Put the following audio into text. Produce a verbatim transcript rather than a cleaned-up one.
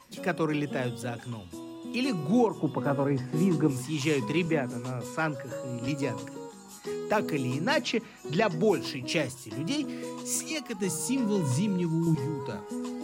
которые летают за окном. Или горку, по которой с визгом съезжают ребята на санках и ледянках. Так или иначе, для большей части людей снег – это символ зимнего уюта.